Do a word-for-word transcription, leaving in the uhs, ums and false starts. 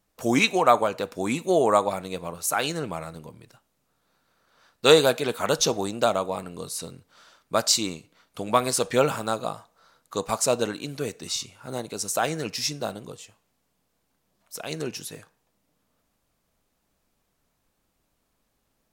보이고라고 할 때 보이고라고 하는 게 바로 사인을 말하는 겁니다. 너의 갈 길을 가르쳐 보인다라고 하는 것은 마치 동방에서 별 하나가 그 박사들을 인도했듯이 하나님께서 사인을 주신다는 거죠. 사인을 주세요.